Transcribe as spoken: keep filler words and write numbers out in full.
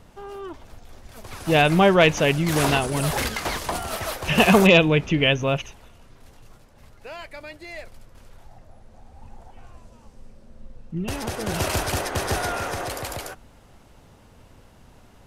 Yeah, my right side, you win that one. I only had like two guys left. Да, командир. No.